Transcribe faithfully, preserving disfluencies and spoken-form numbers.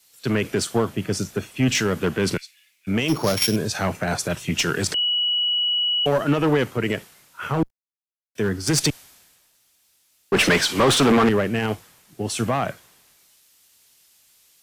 to make this work because it's the future of their business. The main question is how fast that future is. Or another way of putting it, how their existing, which makes most of the money right now, will survive.